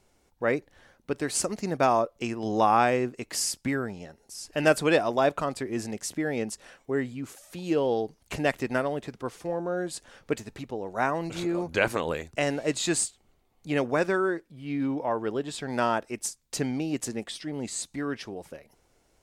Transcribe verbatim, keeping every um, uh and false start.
right? But there's something about a live experience. And that's what it, a live concert is, an experience where you feel connected not only to the performers, but to the people around you. Definitely. And it's just, you know, whether you are religious or not, it's, to me, it's an extremely spiritual thing.